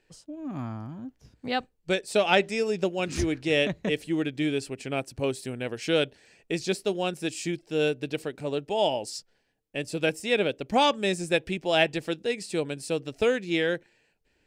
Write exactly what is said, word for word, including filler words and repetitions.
What? Yep. But so ideally the ones you would get if you were to do this, which you're not supposed to and never should, is just the ones that shoot the the different colored balls. And so that's the end of it. The problem is, is that people add different things to them. And so the third year,